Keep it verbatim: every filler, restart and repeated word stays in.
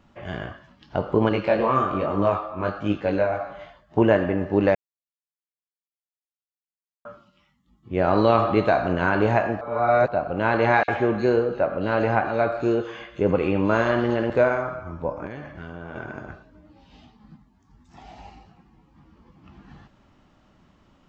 Ha. Apa mereka doa? Ya Allah, matikanlah Fulan bin Fulan. Ya Allah, dia tak pernah lihat engkau, tak pernah lihat syurga, tak pernah lihat neraka. Dia beriman dengan engkau. Nampak eh? Ha.